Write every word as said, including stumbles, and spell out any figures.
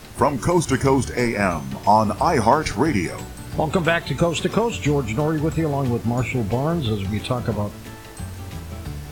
From Coast to Coast A M on iHeartRadio. Welcome back to Coast to Coast. George Noory with you, along with Marshall Barnes, as we talk about